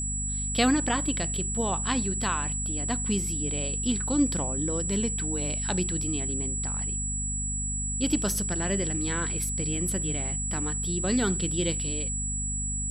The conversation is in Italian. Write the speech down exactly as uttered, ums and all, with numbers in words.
che è una pratica che può aiutarti ad acquisire il controllo delle tue abitudini alimentari. Io ti posso parlare della mia esperienza diretta, ma ti voglio anche dire che